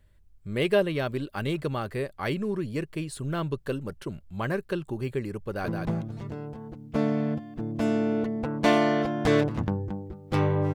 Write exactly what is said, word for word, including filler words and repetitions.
மேகாலயாவில் அநேகமாக ஐநூறு இயற்கை சுண்ணாம்புக்கல் மற்றும் மணற்கல் குகைகள் இருப்பதாக